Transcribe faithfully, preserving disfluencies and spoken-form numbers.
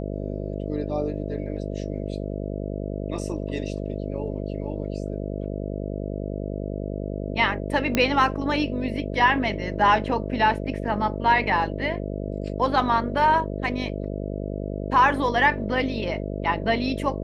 Hiç böyle daha önce derinlemesine düşünmemiştim. Nasıl gelişti peki? Ne olmak, kim olmak istedi? Yani tabii benim aklıma ilk müzik gelmedi. Daha çok plastik sanatlar geldi. O zaman da hani tarz olarak Dali'yi, yani Dali'yi çok